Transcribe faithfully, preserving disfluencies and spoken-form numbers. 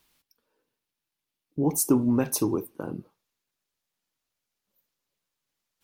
What's the matter with them?